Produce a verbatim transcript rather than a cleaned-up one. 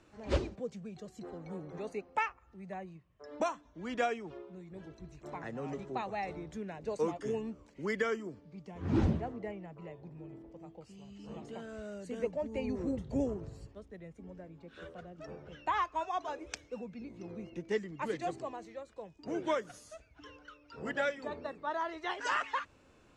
Anybody wey just see for road, just say pa without you. Ba without you. No, you no go put the pa. I know the pa why they do now. Just okay. My own. Without you. Without you. That without you na be like good morning for Port Harcourt. So if they can't tell you who goes, just tell them say mother rejected, father rejected. Ta come on, buddy. They go believe your way. They tell him. As you just come, as you just come. Who goes? Without you. Rejected, father rejected.